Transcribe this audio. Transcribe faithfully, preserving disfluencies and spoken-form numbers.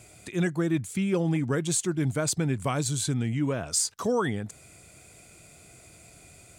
Integrated fee-only registered investment advisors in the U S Corient